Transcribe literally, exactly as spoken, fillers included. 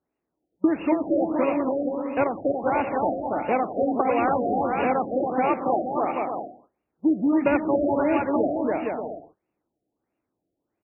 O som colocando era sem caixa, era sem embalagem, era sem capa. Viviam dessa violência.